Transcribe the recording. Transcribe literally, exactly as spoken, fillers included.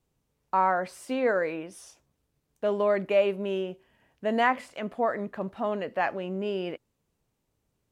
our series, the Lord gave me the next important component that we need.